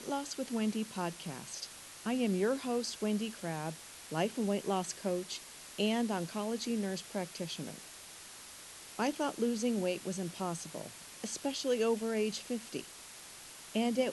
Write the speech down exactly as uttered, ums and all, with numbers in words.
Weight Loss with Wendy podcast. I am your host, Wendy Crabb, life and weight loss coach and oncology nurse practitioner. I thought losing weight was impossible, especially over age fifty. And it